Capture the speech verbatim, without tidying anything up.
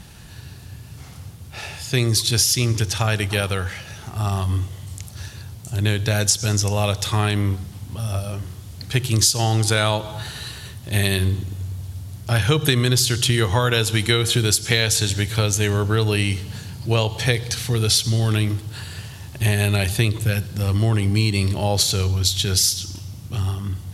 things just seem to tie together. Um, I know Dad spends a lot of time uh, picking songs out, and I hope they minister to your heart as we go through this passage, because they were really well picked for this morning. And I think that the morning meeting also was just um,